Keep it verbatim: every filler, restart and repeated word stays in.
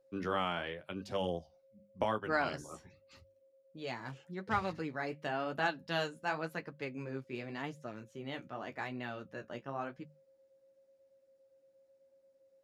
and dry until Barbenheimer. Gross. Yeah, you're probably right though. That does that was like a big movie. I mean, I still haven't seen it, but like I know that like a lot of people